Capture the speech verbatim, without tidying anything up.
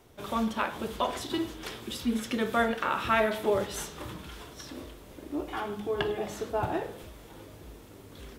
Contact with oxygen, which means it's going to burn at a higher force. So there we go, and pour the rest of that out.